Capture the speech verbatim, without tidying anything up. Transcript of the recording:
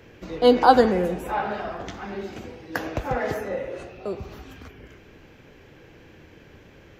In other news. Oh.